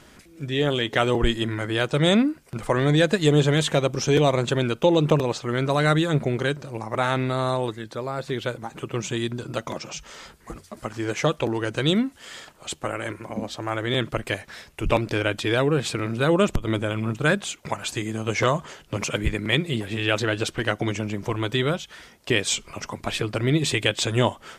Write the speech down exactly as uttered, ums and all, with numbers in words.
dient-li que ha d'obrir immediatament, de forma immediata, i a més a més que ha de procedir a l'arranjament de tot l'entorn de l'establiment de la gàbia, en concret la brana, els llits elàstics, etcètera. Tot un seguit de, de coses. Bueno, a partir d'això, tot el que tenim, esperarem a la setmana vinent perquè tothom té drets i deures, i tenen uns deures, però també tenen uns drets. Quan estigui tot això, doncs, evidentment, i ja els hi vaig explicar a comissions informatives, que és, doncs, quan passi el termini, si aquest senyor